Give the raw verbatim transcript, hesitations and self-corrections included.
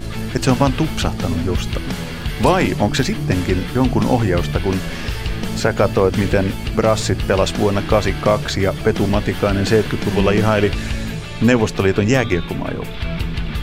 Että se on vaan tupsahtanut just. Vai onko se sittenkin jonkun ohjausta, kun sä katsoit, miten Brassit pelasi vuonna kahdeksankymmentäkaksi ja Petu Matikainen seitsemänkymmentäluvulla ihaili Neuvostoliiton jääkiekkomaajoukkoa?